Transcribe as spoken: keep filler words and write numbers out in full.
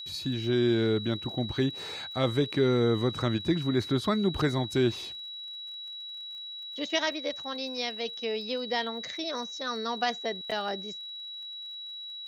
si j'ai bien tout compris, avec euh, votre invité que je vous laisse le soin de nous présenter. Je suis ravie d'être en ligne avec euh, Yehuda Lankri, ancien ambassadeur d'Israël.